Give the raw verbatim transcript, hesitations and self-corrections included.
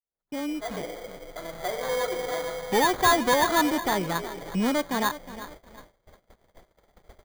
防災防犯部隊は日頃から